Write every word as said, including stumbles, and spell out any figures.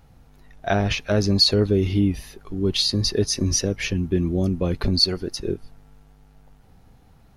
Ash as in Survey Heath, which since its inception been won by Conservative.